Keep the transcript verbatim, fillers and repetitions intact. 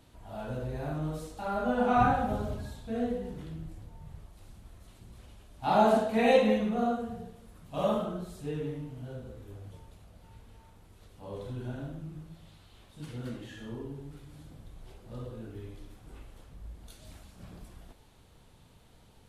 Alejanos, alejanos, baby. As a candy run on the sailing river, all two hands to the shore of the lake.